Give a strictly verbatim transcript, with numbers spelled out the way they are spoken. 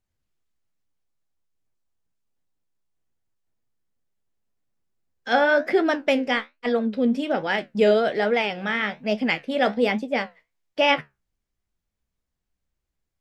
เออคือมันเป็นการลงทุนที่แบบว่าเยอะแล้วแรงมากในขณะที่เราพยายามที่จะแก้